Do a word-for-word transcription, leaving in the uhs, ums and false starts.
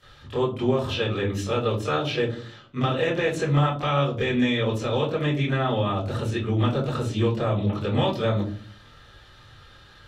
אותו דוח של משרד האוצר שמראה בעצם מה הפער בין הוצאות המדינה או התחז... לעומת התחזיות המוקדמות וה...